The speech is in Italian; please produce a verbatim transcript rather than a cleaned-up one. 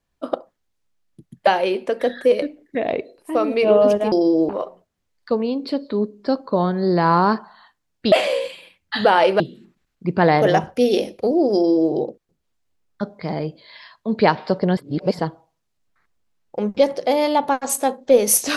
Dai, tocca a te. Ok, Fammi allora, l'ultimo. comincia tutto con la P Vai, vai. di Con la Palermo. P. Uh, Ok, un piatto che non si sa. un piatto. È la pasta al pesto.